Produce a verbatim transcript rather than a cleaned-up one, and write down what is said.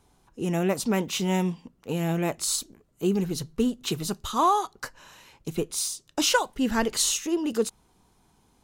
You know, let's mention them. You know, let's, even if it's a beach, if it's a park, if it's a shop you've had extremely good